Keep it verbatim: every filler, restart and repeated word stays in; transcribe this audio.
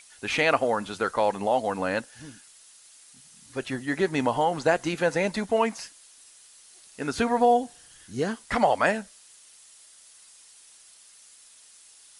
the Shanahorns, as they're called in Longhorn land. But you're you're giving me Mahomes, that defense, and two points in the Super Bowl? Yeah. Come on, man.